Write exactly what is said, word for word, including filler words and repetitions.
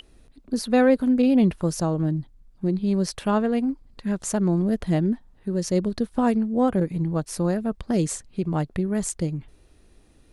It was very convenient for Solomon, when he was traveling, to have someone with him who was able to find water in whatsoever place he might be resting.